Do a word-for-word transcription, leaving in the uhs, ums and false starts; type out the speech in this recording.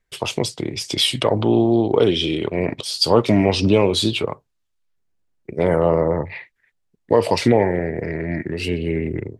Franchement, c'était c'était super beau. Ouais, j'ai, on- c'est vrai qu'on mange bien aussi, tu vois. Mais, euh, ouais, franchement, on- j'ai